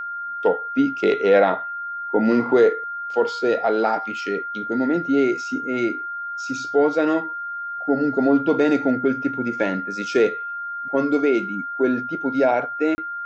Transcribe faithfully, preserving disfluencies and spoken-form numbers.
Toppi, che era comunque forse all'apice in quei momenti, e si, e si sposano comunque molto bene con quel tipo di fantasy. Cioè, quando vedi quel tipo di arte